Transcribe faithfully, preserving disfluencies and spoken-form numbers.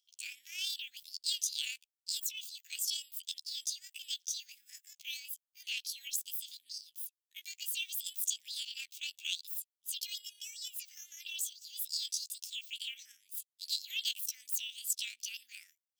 Online or with the Angie app, answer a few questions and Angie will connect you with local pros who match your specific needs. Or book a service instantly at an upfront price. So join the millions of homeowners who use Angie to care for their homes and get your next home service job done well.